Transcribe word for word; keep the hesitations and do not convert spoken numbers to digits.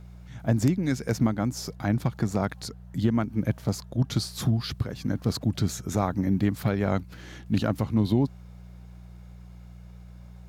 Ein Segen ist erstmal ganz einfach gesagt, jemandem etwas Gutes zusprechen, etwas Gutes sagen. In dem Fall ja nicht einfach nur so